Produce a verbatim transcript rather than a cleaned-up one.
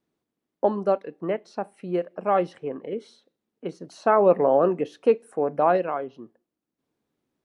Omdat it net sa fier reizgjen is, is it Sauerlân geskikt foar deireizen.